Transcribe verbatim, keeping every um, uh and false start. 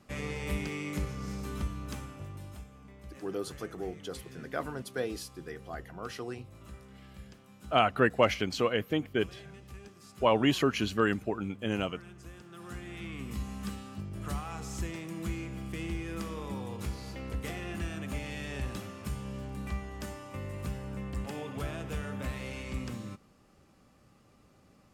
Were those applicable just within the government space? Did they apply commercially? Uh, great question. So I think that while research is very important in and of it,